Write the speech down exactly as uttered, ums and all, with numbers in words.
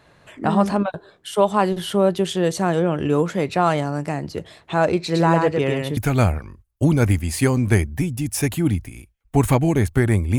然后他嗯，们说话就说就是像有一种流水账一样的感觉，还要一直拉着别人去。Alarm, una división de Digit Security. Por favor, esperen